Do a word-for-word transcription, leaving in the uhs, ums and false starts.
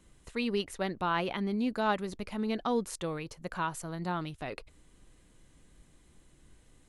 Three weeks went by, and the new guard was becoming an old story to the castle and army folk.